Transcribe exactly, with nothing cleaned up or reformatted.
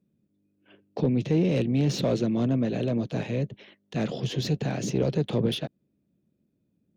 کمیته علمی سازمان ملل متحد در خصوص تأثیرات تابش